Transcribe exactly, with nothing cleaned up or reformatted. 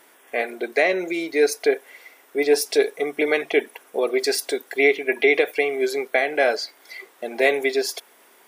and then we just uh, we just uh, implemented or we just uh, created a data frame using pandas, and then we just